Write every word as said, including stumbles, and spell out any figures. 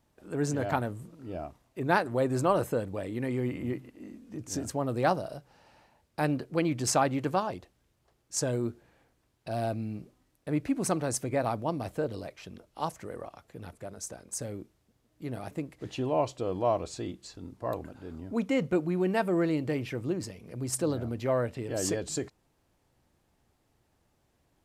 There isn't yeah. a kind of, yeah. in that way, there's not a third way. You know, you, you, it's, yeah. it's one or the other. And when you decide, you divide. So, um, I mean, people sometimes forget I won my third election after Iraq and Afghanistan. So, you know, I think... But you lost a lot of seats in Parliament, didn't you? We did, but we were never really in danger of losing. And we still yeah. had a majority of... Yeah, six. You had six.